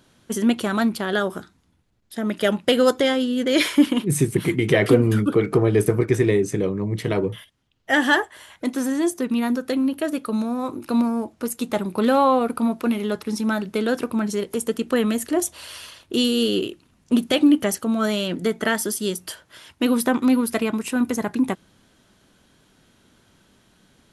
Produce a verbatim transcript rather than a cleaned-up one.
A veces me queda manchada la hoja. O sea, me queda un pegote ahí de Sí, sí, que, que queda con, pintura. con- como el este porque se le, se le da a uno mucho el agua. Ajá. Entonces estoy mirando técnicas de cómo, cómo pues quitar un color, cómo poner el otro encima del otro, cómo hacer este tipo de mezclas y, y técnicas como de, de trazos y esto. Me gusta, me gustaría mucho empezar a pintar.